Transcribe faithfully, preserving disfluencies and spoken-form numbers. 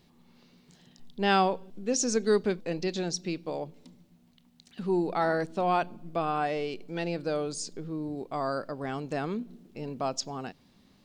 Now, this is a group of indigenous people who are thought by many of those who are around them in Botswana